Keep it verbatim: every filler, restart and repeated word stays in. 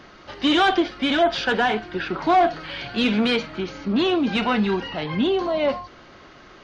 Вперед и вперед шагает пешеход, и вместе с ним его неутомимая